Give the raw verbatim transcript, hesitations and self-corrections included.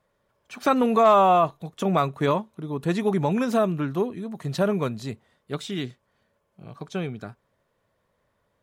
축산농가 걱정 많고요. 그리고 돼지고기 먹는 사람들도 이거 뭐 괜찮은 건지 역시 어, 걱정입니다.